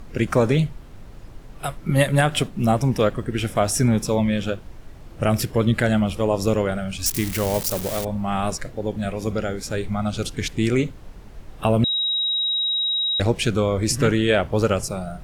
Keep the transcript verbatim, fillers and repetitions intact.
príklady? A mňa, mňa čo na tomto ako kebyže fascinuje celom je, že v rámci podnikania máš veľa vzorov, ja neviem, že Steve Jobs alebo Elon Musk a podobne, rozoberajú sa ich manažerské štýly, ale mňa je hlbšie do histórie a pozerať sa